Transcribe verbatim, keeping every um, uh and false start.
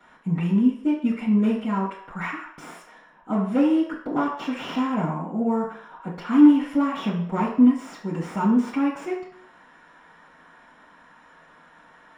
and beneath it you can make out, perhaps, a vague blotch of shadow or a tiny flash of brightness where the sun strikes it.